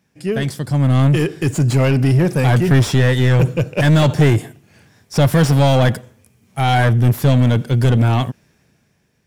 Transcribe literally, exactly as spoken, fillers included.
You. Thanks for coming on. It, it's a joy to be here. Thank I you. I appreciate you. M L P. So first of all, like I've been filming a, a good amount.